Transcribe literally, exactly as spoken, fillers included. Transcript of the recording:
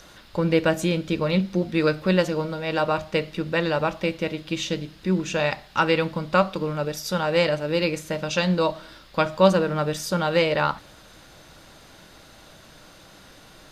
con dei pazienti, con il pubblico, e quella secondo me è la parte più bella, la parte che ti arricchisce di più, cioè avere un contatto con una persona vera, sapere che stai facendo qualcosa per una persona vera.